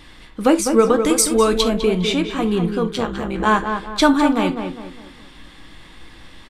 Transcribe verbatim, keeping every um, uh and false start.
Vex Robotics World Championship hai nghìn không trăm hai mươi ba trong hai ngày